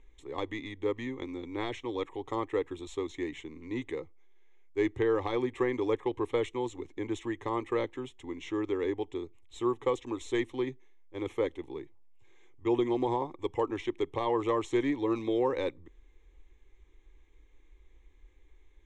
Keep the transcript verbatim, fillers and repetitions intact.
the I B E W and the National Electrical Contractors Association, NECA. They pair highly trained electrical professionals with industry contractors to ensure they're able to serve customers safely and effectively. Building Omaha, the partnership that powers our city. Learn more at